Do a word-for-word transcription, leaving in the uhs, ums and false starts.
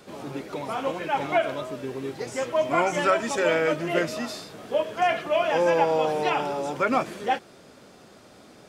C'est des camps. Comment ça va se dérouler? On vous a dit c'est du vingt-six au vingt-neuf.